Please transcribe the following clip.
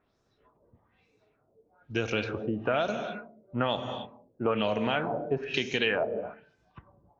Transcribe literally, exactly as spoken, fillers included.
¿De resucitar? No, lo normal es que crea.